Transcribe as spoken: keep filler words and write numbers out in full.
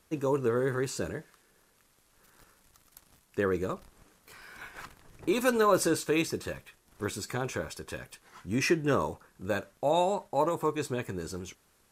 go to the very, very center. There we go. Even though it says phase detect versus contrast detect, you should know that all autofocus mechanisms